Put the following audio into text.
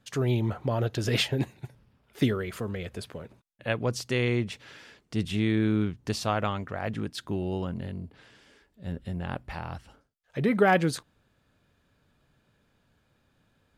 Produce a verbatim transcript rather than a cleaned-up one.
stream monetization theory for me at this point. At what stage did you decide on graduate school and and, and, and that path? I did graduate school.